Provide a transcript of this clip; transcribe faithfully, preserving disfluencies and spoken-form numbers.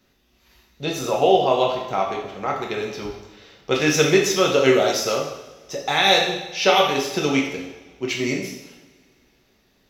This is a whole halachic topic, which we're not going to get into, but there's a mitzvah d'oraisa to add Shabbos to the weekday, which means